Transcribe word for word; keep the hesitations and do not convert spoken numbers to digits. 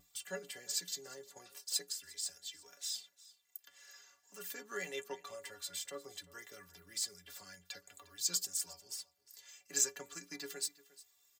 It's currently trading sixty-nine point six three cents U S. While the February and April contracts are struggling to break out of the recently defined technical resistance levels, it is a completely different